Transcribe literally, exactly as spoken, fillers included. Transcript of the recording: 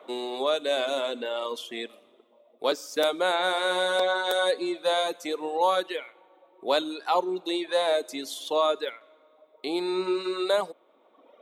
ولا ناصر والسماء ذات الرجع والأرض ذات الصدع إنه